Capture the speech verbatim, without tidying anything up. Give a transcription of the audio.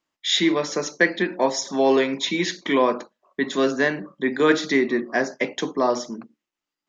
She was suspected of swallowing cheesecloth which was then regurgitated as ectoplasm.